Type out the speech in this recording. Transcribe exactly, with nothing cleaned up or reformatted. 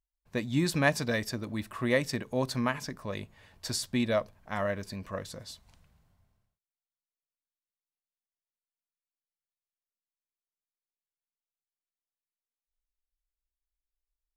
that use metadata that we've created automatically to speed up our editing process.